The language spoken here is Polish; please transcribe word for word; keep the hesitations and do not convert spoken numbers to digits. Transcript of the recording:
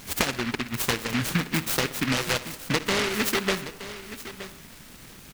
Chciałbym tu dzisiaj z wami i trzeci może, bo to jest jedno